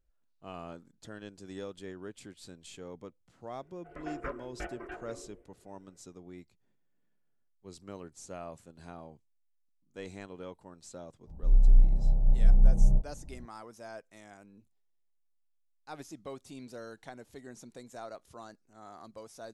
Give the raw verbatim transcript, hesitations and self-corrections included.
uh, turned into the L J Richardson show. But probably the most impressive performance of the week was Millard South and how they handled Elkhorn South with relative ease. Yeah, that's that's the game I was at, and obviously both teams are kind of figuring some things out up front uh, on both sides